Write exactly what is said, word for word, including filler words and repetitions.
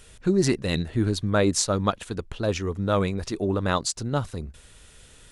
Who is it then who has made so much for the pleasure of knowing that it all amounts to nothing?